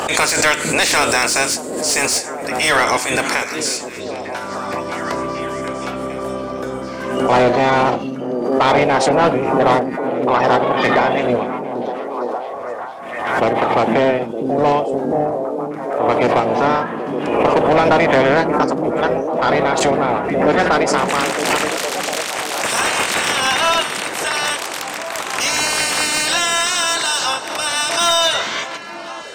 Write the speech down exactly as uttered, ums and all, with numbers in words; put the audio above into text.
considered national dances since the era of independence. Layaknya tari nasional di era kelahiran kemerdekaan ini, Pak. Dari berbagai pulau, berbagai bangsa, perkumpulan tari daerah kita sebutkan tari nasional. Sebenarnya tari sama.